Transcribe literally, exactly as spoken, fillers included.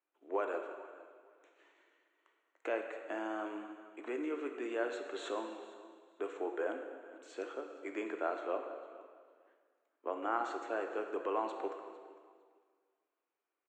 whatever. Kijk, um, ik weet niet of ik de juiste persoon ervoor ben, om te zeggen. Ik denk het haast wel. Want naast het feit dat ik de Balans podcast...